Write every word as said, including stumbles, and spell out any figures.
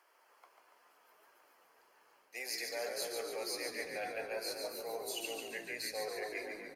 These demands were perceived in London as affronts to British sovereignty.